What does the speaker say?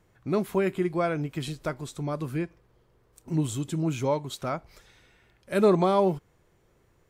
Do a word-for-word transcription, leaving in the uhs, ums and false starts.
Não foi aquele Guarani que a gente está acostumado a ver nos últimos jogos, tá? É normal,